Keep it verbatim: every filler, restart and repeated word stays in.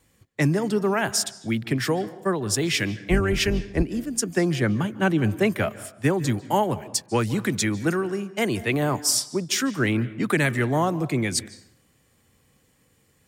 And they'll do the rest. Weed control, fertilization, aeration, and even some things you might not even think of. They'll do all of it, while you can do literally anything else. With TruGreen, you can have your lawn looking as